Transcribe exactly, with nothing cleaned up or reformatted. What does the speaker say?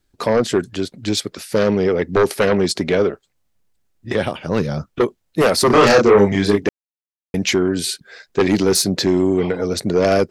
concert just just with the family, like both families together. Yeah, hell yeah. So, yeah, so they had their own music, adventures that he listened to, and I listened to that.